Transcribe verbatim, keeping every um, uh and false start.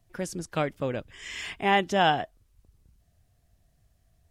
Christmas card photo. And uh,